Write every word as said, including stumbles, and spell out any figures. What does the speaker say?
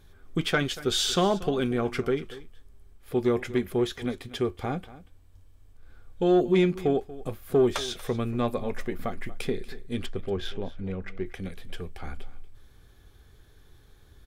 We changed the sample in the Ultrabeat for the Ultrabeat voice connected to a pad. Or we import a voice from another Ultrabeat factory kit into the voice slot in the Ultrabeat connected to a pad.